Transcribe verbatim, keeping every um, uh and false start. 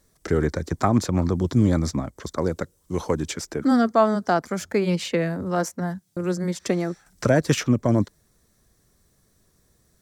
пріоритеті. Там це могло бути, ну, я не знаю, просто, але я так виходячи з тих. Ну, напевно, так, трошки інші, власне, розміщення. Третє, що, напевно,